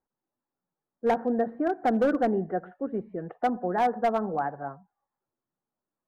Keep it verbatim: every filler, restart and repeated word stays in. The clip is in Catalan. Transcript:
La Fundació també organitza exposicions temporals d'avantguarda.